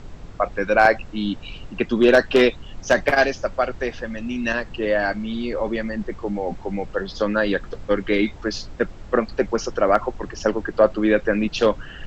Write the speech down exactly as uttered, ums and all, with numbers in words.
parte drag y, y que tuviera que sacar esta parte femenina que a mí obviamente como, como persona y actor gay pues de pronto te cuesta trabajo porque es algo que toda tu vida te han dicho